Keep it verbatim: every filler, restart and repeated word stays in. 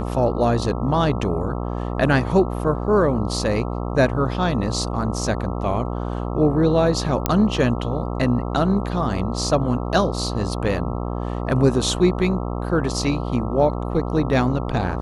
fault lies at my door, and I hope for her own sake that Her Highness, on second thought, will realize how ungentle and unkind someone else has been." And with a sweeping courtesy he walked quickly down the path.